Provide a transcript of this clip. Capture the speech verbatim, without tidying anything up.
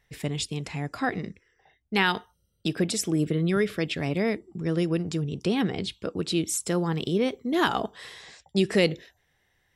finish the entire carton. Now, you could just leave it in your refrigerator. It really wouldn't do any damage, but would you still want to eat it? No. You could